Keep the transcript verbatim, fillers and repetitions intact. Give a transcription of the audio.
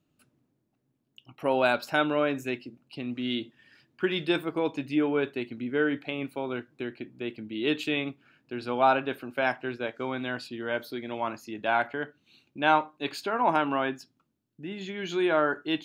Prolapsed hemorrhoids, they can, can be pretty difficult to deal with. They can be very painful. They're, they're, they can be itching. There's a lot of different factors that go in there, so you're absolutely going to want to see a doctor. Now, external hemorrhoids, these usually are itchy.